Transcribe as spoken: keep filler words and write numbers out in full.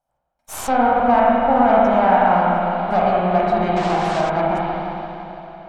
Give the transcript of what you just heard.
So that whole idea of letting you let you in